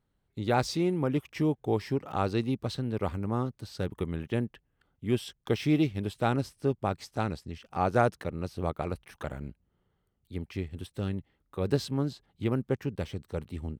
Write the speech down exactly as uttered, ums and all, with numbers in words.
یاسیٖن مٔلِک چھُ کٲشُر آزٲدی پسند رہنُما تہٕ سٲبقہٕ مِلٹنٹ یُس کٔشیٖر ہندوستانس تہٕ پٲکِستانس نِش آزاد کرنس وکالت چھُ کران یِم چھِ ہندوستٲنی قٲدس منٛز یِمن پٮ۪ٹھ چھُ دہشت گردی ہُنٛد